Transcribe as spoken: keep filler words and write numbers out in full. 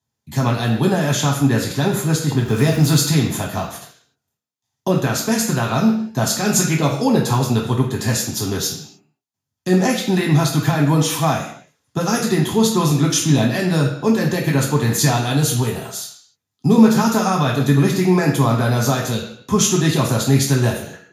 Wie kann man einen Winner erschaffen, der sich langfristig mit bewährten Systemen verkauft? Und das Beste daran, das Ganze geht auch ohne tausende Produkte testen zu müssen. Im echten Leben hast du keinen Wunsch frei. Bereite dem trostlosen Glücksspiel ein Ende und entdecke das Potenzial eines Winners. Nur mit harter Arbeit und dem richtigen Mentor an deiner Seite pushst du dich auf das nächste Level.